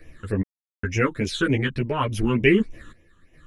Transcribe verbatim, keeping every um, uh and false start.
If a joke is sending it to Bob's, won't be.